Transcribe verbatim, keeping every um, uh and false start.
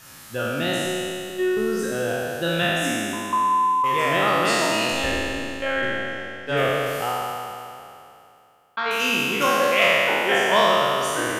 The Messi. Who's uh, the Messi? Yeah, Messi. The uh, I E. We don't care. It's all of us.